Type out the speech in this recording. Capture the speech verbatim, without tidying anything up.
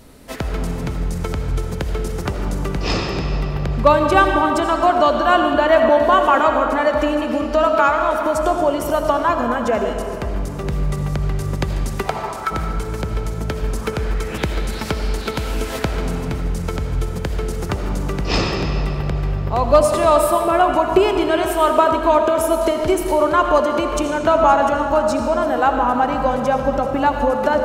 गंजाम भंजनगर ददरा लुंडारे बोमा माड़ घटना तीन गुरुतर कारण अस्पष्ट पुलिस तनाघना जारी। अगस्ट असंभाल गोटे दिन में सर्वाधिक अठरश तेतीस कोरोना पॉजिटिव चिन्हट बार जन जीवन नेला महामारी। गंजाम को टपिला खोर्धा